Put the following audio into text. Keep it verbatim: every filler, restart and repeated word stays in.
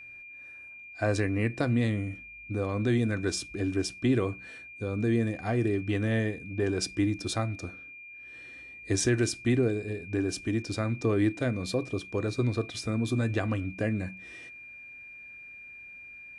A discernir también de dónde viene el, res- el respiro, de dónde viene aire, viene del Espíritu Santo. Ese respiro de, del Espíritu Santo habita en nosotros, por eso nosotros tenemos una llama interna.